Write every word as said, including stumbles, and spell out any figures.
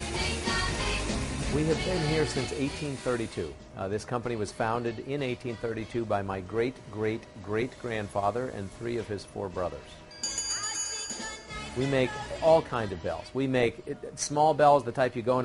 We have been here since eighteen thirty-two. Uh, this company was founded in eighteen thirty-two by my great-great-great-grandfather and three of his four brothers. We make all kinds of bells. We make small bells, the type you go in